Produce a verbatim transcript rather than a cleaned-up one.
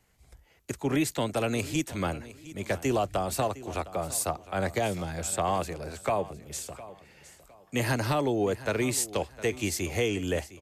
että kun Risto on tällainen hitman, mikä tilataan salkkunsa kanssa aina käymään jossain aasialaisessa kaupungissa, niin hän haluaa, että Risto tekisi heille